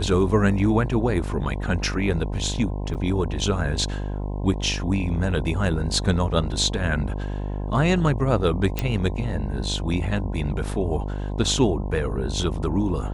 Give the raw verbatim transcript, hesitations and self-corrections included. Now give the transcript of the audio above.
was over and you went away from my country in the pursuit of your desires, which we men of the islands cannot understand, I and my brother became again as we had been before, the sword-bearers of the ruler.